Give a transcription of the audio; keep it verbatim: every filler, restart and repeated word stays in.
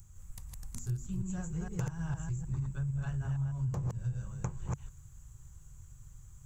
Ce qui ne savait pas, c'est que tu ne peux pas la rendre.